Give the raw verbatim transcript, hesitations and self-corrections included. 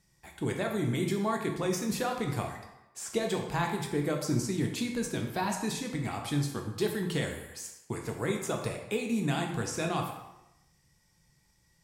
With every major marketplace and shopping cart. Schedule package pickups and see your cheapest and fastest shipping options from different carriers with rates up to eighty-nine percent off.